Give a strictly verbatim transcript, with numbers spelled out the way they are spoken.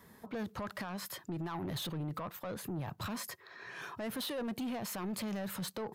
Dagbladet podcast. Mit navn er Sorine Gotfredsen, jeg er præst, og jeg forsøger med de her samtaler at forstå